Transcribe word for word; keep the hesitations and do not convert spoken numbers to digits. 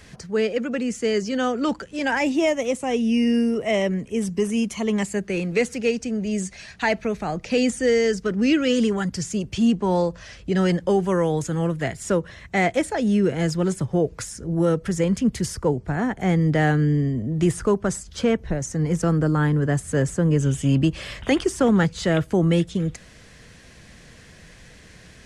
where everybody says, you know, look, you know, I hear the S I U um, is busy telling us that they're investigating these high-profile cases, but we really want to see people, you know, in overalls and all of that. So uh, S I U, as well as the Hawks, were presenting to SCOPA, and um, the SCOPA's chairperson is on the line with us, uh, Songezo Zibi. Thank you so much uh, for making